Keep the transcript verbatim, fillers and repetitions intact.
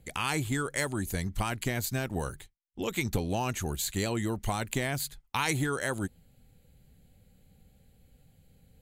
I Hear Everything Podcast Network. Looking to launch or scale your podcast? I Hear Everything.